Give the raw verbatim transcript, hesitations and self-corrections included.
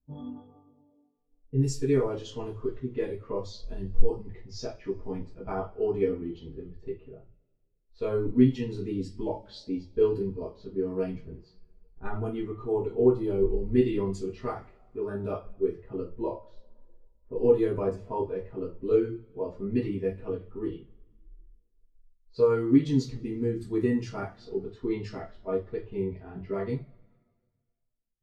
In this video, I just want to quickly get across an important conceptual point about audio regions in particular. So regions are these blocks, these building blocks of your arrangements. And when you record audio or MIDI onto a track, you'll end up with coloured blocks. For audio, by default, they're coloured blue, while for MIDI, they're coloured green. So regions can be moved within tracks or between tracks by clicking and dragging.